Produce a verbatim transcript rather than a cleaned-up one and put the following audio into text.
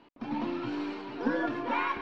Who's that